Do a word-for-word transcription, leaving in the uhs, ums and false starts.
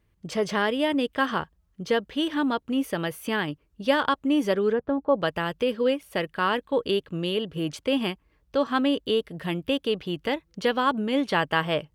झझारिया ने कहा, जब भी हम अपनी समस्याएं या अपनी ज़रूरतों को बताते हुए सरकार को एक मेल भेजते हैं, तो हमें एक घंटे के भीतर जवाब मिल जाता है।